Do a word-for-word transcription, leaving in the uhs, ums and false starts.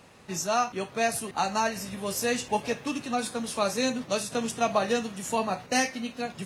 Eu peço a análise de vocês, porque tudo que nós estamos fazendo, nós estamos trabalhando de forma técnica, de